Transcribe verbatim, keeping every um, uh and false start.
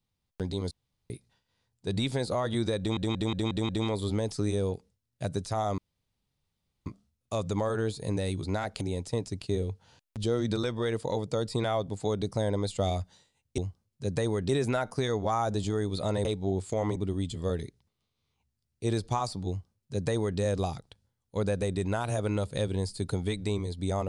Demons. The defense argued that Doom, Doom, Doom, Doom, Doom, Dumos was mentally ill at the time of the murders and that he was not the intent to kill. The jury deliberated for over thirteen hours before declaring a mistrial. That they were. It is not clear why the jury was unable or formally to reach a verdict. It is possible that they were deadlocked or that they did not have enough evidence to convict Demons beyond